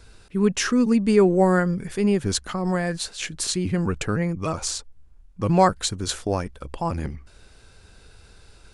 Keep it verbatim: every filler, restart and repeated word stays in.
He would truly be a worm if any of his comrades should see him returning thus, the marks of his flight upon him.